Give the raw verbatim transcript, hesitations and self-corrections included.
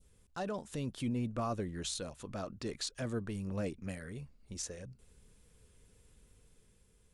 "I don't think you need bother yourself about Dick's ever being late, Mary," he said.